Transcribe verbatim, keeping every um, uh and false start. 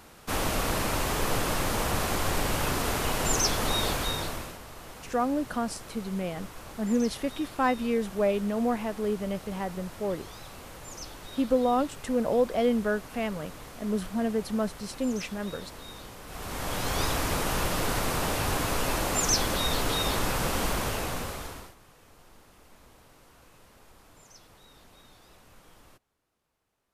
Strongly constituted man, on whom his fifty-five years weighed no more heavily than if it had been forty. He belonged to an old Edinburgh family, and was one of its most distinguished members.